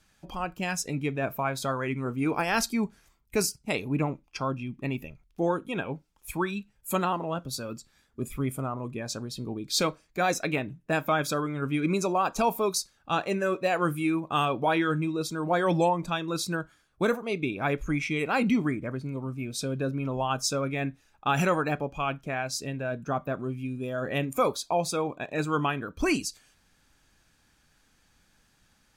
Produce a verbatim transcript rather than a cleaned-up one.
podcast and give that five-star rating review. I ask you because, hey, we don't charge you anything for, you know, three phenomenal episodes with three phenomenal guests every single week. So, guys, again, that five-star rating review, it means a lot. Tell folks uh, in the, that review uh, why you're a new listener, why you're a long-time listener, whatever it may be. I appreciate it. I do read every single review, so it does mean a lot. So, again, uh, head over to Apple Podcasts and uh, drop that review there. And, folks, also, as a reminder, please